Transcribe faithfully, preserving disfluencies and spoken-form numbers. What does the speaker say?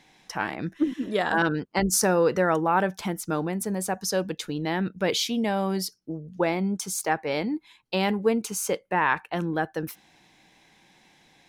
time. Yeah. Um, and so there are a lot of tense moments in this episode between them, but she knows when to step in and when to sit back and let them